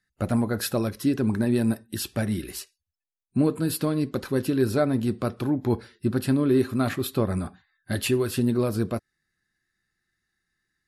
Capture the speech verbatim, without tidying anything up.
потому как сталактиты мгновенно испарились. Мутный с Тоней подхватили за ноги по трупу и потянули их в нашу сторону, отчего синеглазый под...